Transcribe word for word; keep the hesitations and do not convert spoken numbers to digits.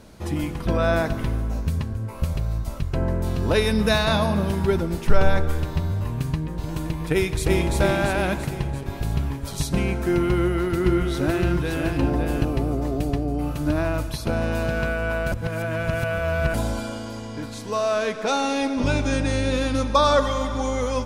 T-clack, laying down a rhythm track, takes a back to sneakers and an old knapsack. It's like I'm living in a borrowed world.